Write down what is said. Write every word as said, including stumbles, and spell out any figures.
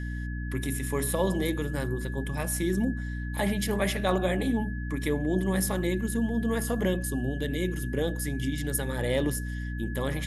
Porque se for só os negros na luta contra o racismo, a gente não vai chegar a lugar nenhum. Porque o mundo não é só negros e o mundo não é só brancos. O mundo é negros, brancos, indígenas, amarelos. Então a gente